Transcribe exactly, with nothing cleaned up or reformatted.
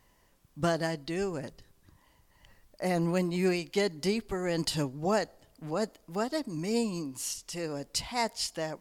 but I do it. And when you get deeper into what what what it means to attach that